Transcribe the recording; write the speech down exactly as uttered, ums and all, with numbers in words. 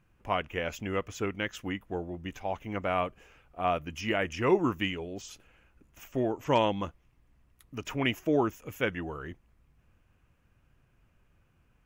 podcast, new episode next week, where we'll be talking about uh, the G I. Joe reveals for from the twenty-fourth of February.